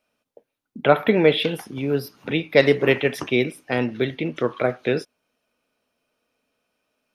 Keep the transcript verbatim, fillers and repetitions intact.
Drafting machines use pre-calibrated scales and built-in protractors.